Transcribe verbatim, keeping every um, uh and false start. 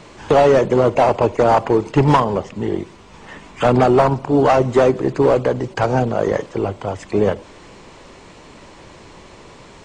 Saya kalau tak pakai apa, timanglah sendiri. Karena lampu ajaib itu ada di tangan rakyat jelata sekalian.